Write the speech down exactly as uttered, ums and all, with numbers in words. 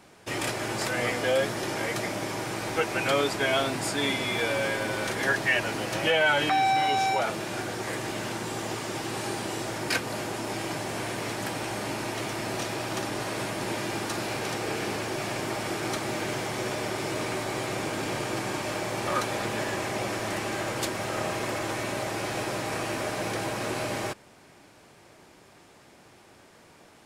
Same day, I can put my nose down and see uh, Air Canada now. Yeah, I use nose swept.